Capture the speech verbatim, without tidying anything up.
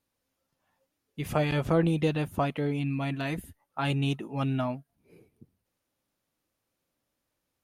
If I ever needed a fighter in my life, I need one now.